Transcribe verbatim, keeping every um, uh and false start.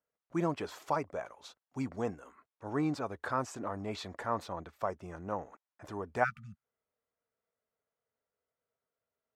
We don't just fight battles, we win them. Marines are the constant our nation counts on to fight the unknown, and through adaptable